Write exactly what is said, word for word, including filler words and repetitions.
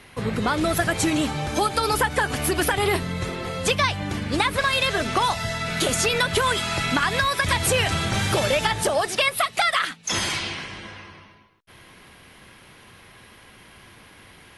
僕万能坂中に本当のサッカーが潰される。次回稲妻イレブンゴー化身の脅威万能坂中、これが超次元サッカーだ。